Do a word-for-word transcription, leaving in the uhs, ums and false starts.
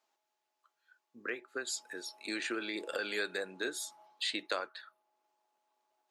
Breakfast is usually earlier than this, she thought.